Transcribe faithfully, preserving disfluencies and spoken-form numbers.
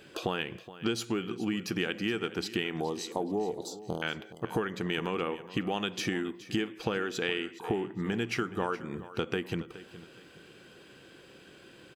playing. This would lead to the idea that this game was a world, and according to Miyamoto, he wanted to give players a, quote, miniature garden that they can